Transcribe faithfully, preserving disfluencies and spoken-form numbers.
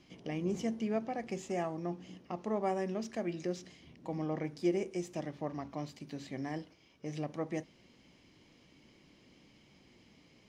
la iniciativa para que sea o no aprobada en los cabildos como lo requiere esta reforma constitucional. Es la propia